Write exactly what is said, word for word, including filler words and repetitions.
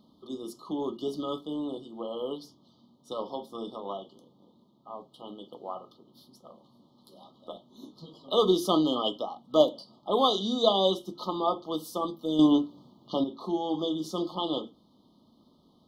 It'll be this cool gizmo thing that he wears, so hopefully he'll like it. I'll try and make it waterproof, so yeah, but it'll be something like that. But I want you guys to come up with something kind of cool, maybe some kind of